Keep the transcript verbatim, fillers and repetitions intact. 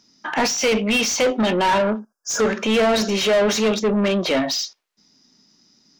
a ser bisetmanal, sortia els dijous i els diumenges.